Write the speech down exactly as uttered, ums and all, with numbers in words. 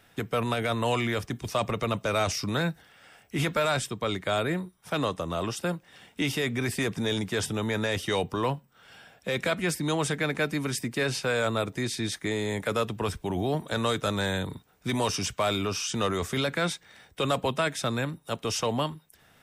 και πέρναγαν όλοι αυτοί που θα έπρεπε να περάσουν. Είχε περάσει το παλικάρι, φαινόταν άλλωστε. Είχε εγκριθεί από την ελληνική αστυνομία να έχει όπλο. Ε, κάποια στιγμή όμως έκανε κάτι υβριστικές ε, αναρτήσεις και, κατά του Πρωθυπουργού, ενώ ήταν ε, δημόσιος υπάλληλος συνοριοφύλακας. Τον αποτάξανε από το σώμα